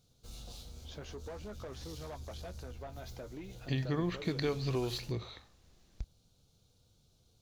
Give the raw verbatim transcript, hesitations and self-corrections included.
Se suposa que els seus avantpassats es van establir en Игрушки для взрослых.